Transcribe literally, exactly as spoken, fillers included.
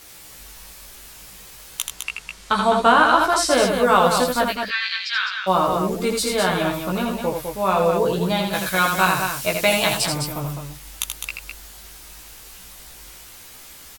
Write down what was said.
Ahoba afashe bra o se fade wa wo de chi anyafo ne nkofo a wo inyan kakraba e ben achemfo